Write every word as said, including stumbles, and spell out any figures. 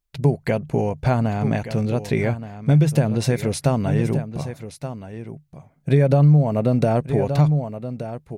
bokad på Pan Am etthundratre men bestämde sig för att stanna i Europa. Redan månaden därpå, tapp-